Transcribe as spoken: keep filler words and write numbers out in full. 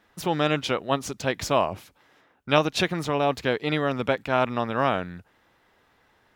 This will manage it once it takes off. Now the chickens are allowed to go anywhere in the back garden on their own.